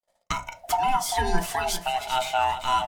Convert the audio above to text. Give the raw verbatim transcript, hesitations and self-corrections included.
Please see the free speech issue at